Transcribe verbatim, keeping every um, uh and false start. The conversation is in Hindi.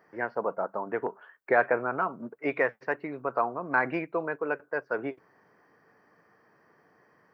यहाँ-सा बताता हूँ। देखो, क्या करना ना एक ऐसा चीज़ बताऊँगा, मैगी तो मेरे को लगता है सभी